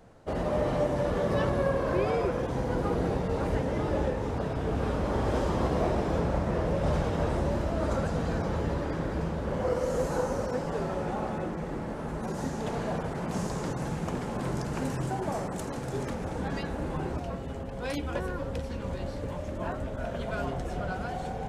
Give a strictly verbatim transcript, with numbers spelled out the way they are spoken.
Ouais, il paraissait pas petit, n'empêche. Il va sur la vache.